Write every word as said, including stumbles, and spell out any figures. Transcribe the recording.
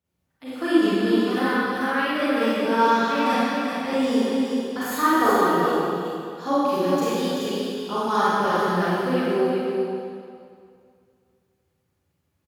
ꯑꯩꯈꯣꯏꯒꯤ ꯃꯤ ꯃꯔꯥꯡ ꯀꯥꯏꯅ ꯂꯩꯕ ꯍꯥꯏꯅ ꯑꯩ ꯑꯥꯁꯥ ꯇꯧꯔꯤꯅꯦ꯫ ꯍꯧꯈꯤꯕ ꯆꯍꯤꯒꯤ ꯑꯋꯥꯠꯄ ꯑꯗꯨꯅ ꯑꯩꯈꯣꯏꯕꯨ